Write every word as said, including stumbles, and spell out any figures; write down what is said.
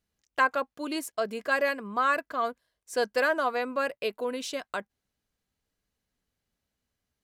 ताका पुलीस अधिकाऱ्यान मार खावन सतरा नोव्हेंबर एकुणीश्शें अठ्ठ्यात्तर